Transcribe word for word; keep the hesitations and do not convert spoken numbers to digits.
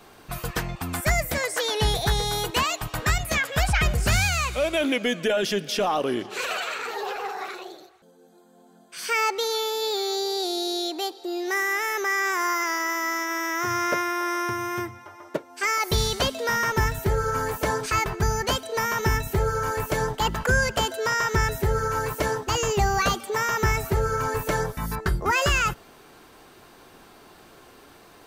سوسو شيلي ايدك، بمزح مش عن جد. انا اللي بدي اشد شعري. حبيبة ماما حبيبة ماما سوسو، حبوبة ماما سوسو، كتكوتة ماما سوسو، دلوعة ماما سوسو. ولا